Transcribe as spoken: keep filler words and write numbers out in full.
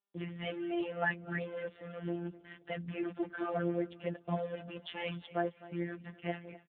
You make me like green, that beautiful color which can only be changed by fear of the cat.